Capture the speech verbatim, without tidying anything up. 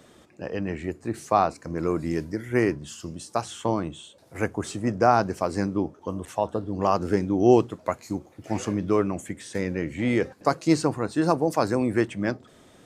energia trifásica, melodia de redes, subestações, recursividade, fazendo quando falta de um lado vem do outro, para que o consumidor não fique sem energia. Então aqui em São Francisco nós vamos fazer um investimento